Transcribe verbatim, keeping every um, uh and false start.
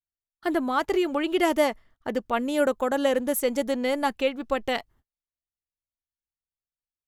அந்த மாத்திரைய முழுங்கிடாத. அது பன்னியோட குடல்ல இருந்து செஞ்சதுன்னு நான் கேள்விப்பட்டேன்.